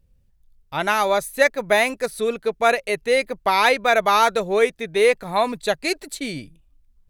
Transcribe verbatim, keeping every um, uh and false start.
अनावश्यक बैंक शुल्क पर एतेक पाइ बर्बाद होइत देखि हम चकित छी।